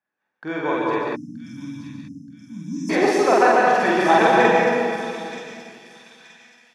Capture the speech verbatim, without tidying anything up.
그거 이제 소스가 사실 되게 많은데